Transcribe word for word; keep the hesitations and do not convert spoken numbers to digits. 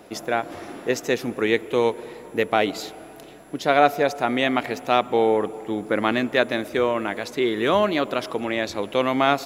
Ministra, este es un proyecto de país. Muchas gracias también, Majestad, por tu permanente atención a Castilla y León y a otras comunidades autónomas.